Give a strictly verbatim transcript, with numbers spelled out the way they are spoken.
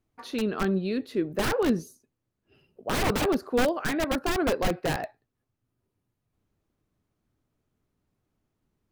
watching on YouTube. That was, wow, that was cool. I never thought of it like that.